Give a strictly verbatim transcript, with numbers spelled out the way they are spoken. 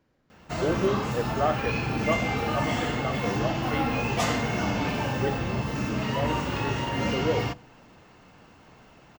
Water as large as the rock coming down the rock face of the mountain, breaking into small pieces in the road.